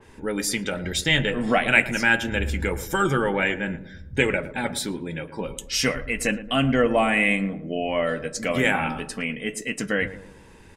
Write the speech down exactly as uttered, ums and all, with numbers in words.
really seem to understand it. Right. And I can imagine that if you go further away, then they would have absolutely no clue. Sure. It's an underlying war that's going yeah. on between. It's it's a very